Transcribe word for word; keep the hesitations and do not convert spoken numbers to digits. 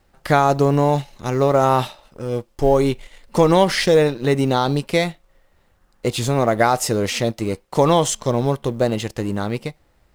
accadono, allora eh, puoi conoscere le dinamiche, e ci sono ragazzi, adolescenti che conoscono molto bene certe dinamiche.